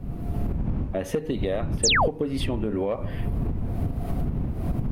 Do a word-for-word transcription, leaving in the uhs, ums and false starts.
À cet égard, cette proposition de loi